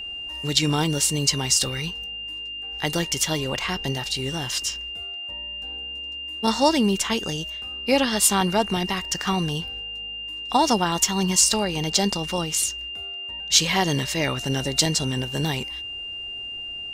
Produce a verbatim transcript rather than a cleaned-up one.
Would you mind listening to my story? I'd like to tell you what happened after you left. While holding me tightly, Iroha-san rubbed my back to calm me, all the while telling his story in a gentle voice. She had an affair with another gentleman of the night,